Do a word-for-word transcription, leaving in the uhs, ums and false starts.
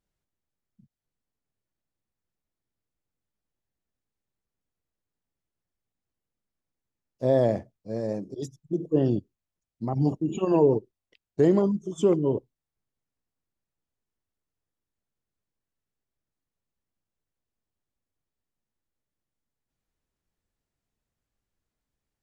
É, é, esse que tem, mas não funcionou. Tem, mas não funcionou.